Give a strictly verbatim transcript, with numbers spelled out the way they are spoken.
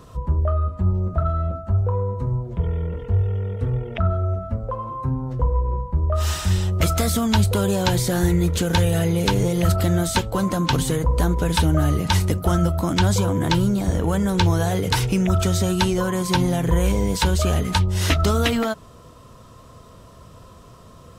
Esta es una historia basada en hechos reales, de las que no se cuentan por ser tan personales. De cuando conocí a una niña de buenos modales y muchos seguidores en las redes sociales. Todo iba...